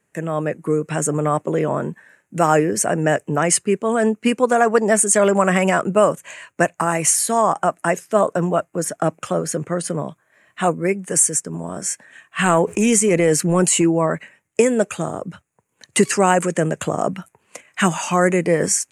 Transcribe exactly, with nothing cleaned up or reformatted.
economic group has a monopoly on values. I met nice people and people that I wouldn't necessarily want to hang out in both. But I saw, up, I felt in what was up close and personal, how rigged the system was, how easy it is once you are in the club to thrive within the club, how hard it is